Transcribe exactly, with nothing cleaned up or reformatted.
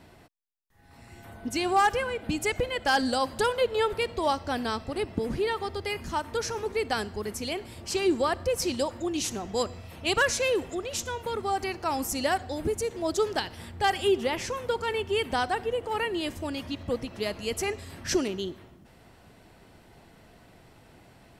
যে ওয়ার্ডে ওই বিজেপি নেতা লকডাউনের নিয়মকে তোয়াক্কা না করে বহিরাগতদের খাদ্য সামগ্রী দান করেছিলেন সেই ওয়ার্ডটি ছিল উনিশ নম্বর। এবার সেই উনিশ নম্বর ওয়ার্ডের কাউন্সিলর অভিজিৎ মজুমদার তার এই রেশন দোকানে গিয়ে দাদাগিরি করা নিয়ে ফোনে কি প্রতিক্রিয়া দিয়েছেন শুনে নিন।